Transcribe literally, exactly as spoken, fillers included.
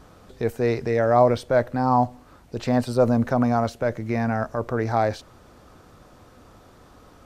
If they, they are out of spec now, the chances of them coming out of spec again are, are pretty high.